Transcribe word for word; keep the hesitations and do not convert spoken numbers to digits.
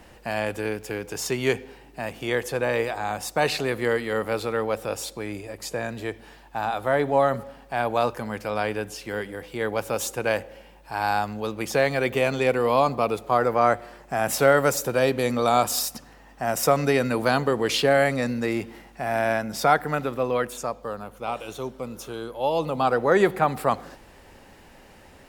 uh, to, to, to see you uh, here today, uh, especially if you're, you're a visitor with us. We extend you uh, a very warm uh, welcome. We're delighted you're, you're here with us today. Um, we'll be saying it again later on, but as part of our uh, service today being the last uh, Sunday in November, we're sharing in the, uh, in the sacrament of the Lord's Supper, and if that is open to all, no matter where you've come from.